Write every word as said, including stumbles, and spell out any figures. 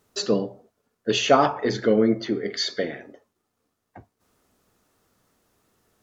Bristol, the shop is going to expand.